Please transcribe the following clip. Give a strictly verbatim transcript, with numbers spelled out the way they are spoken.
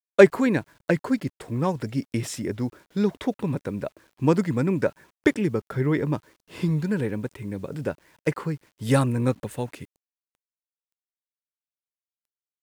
ꯑꯩꯈꯣꯏꯅ ꯑꯩꯈꯣꯏꯒꯤ ꯊꯣꯡꯅꯥꯎꯗꯒꯤ ꯑꯦ ꯁꯤ ꯑꯗꯨ ꯂꯧꯊꯣꯛꯄ ꯃꯇꯝꯗ ꯃꯗꯨꯒꯤ ꯃꯅꯨꯡꯗ ꯄꯤꯛꯂꯤꯕ ꯈꯩꯔꯣꯏ ꯑꯃ ꯍꯤꯡꯗꯨꯅ ꯂꯩꯔꯝꯕ ꯊꯦꯡꯅꯕ ꯑꯗꯨꯗ ꯑꯩꯈꯣꯏ ꯌꯥꯝꯅ ꯉꯛꯄ ꯐꯥꯎꯈꯤ ꯫